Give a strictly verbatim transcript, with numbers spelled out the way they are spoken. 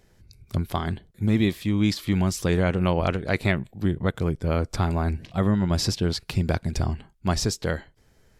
I'm fine. Maybe a few weeks, a few months later, I don't know. I, don't, I can't re- recollect the timeline. I remember my sisters came back in town. My sister,